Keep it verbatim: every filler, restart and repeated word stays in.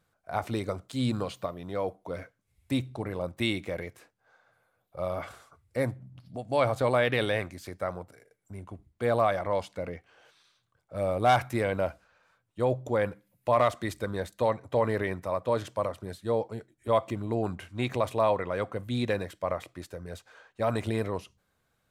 F-liigan kiinnostavin joukkue, Tikkurilan Tiikerit. Öö, en, voihan se olla edelleenkin sitä, mutta niin kuin pelaajarosteri öö, lähtiöinä joukkueen paras pistemies Ton, Toni Rintala, toiseksi paras mies jo, Joakim Lund, Niklas Laurila, joukkueen viidenneksi paras pistemies Jannik Lindroos,